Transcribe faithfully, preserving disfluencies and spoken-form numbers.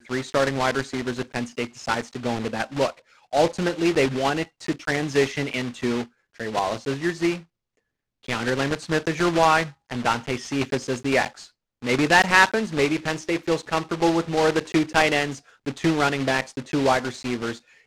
three starting wide receivers if Penn State decides to go into that look. Ultimately, they wanted to transition into Trey Wallace as your Z, Keandre Lambert-Smith as your Y, and Dante Cephas as the X. Maybe that happens. Maybe Penn State feels comfortable with more of the two tight ends, the two running backs, the two wide receivers.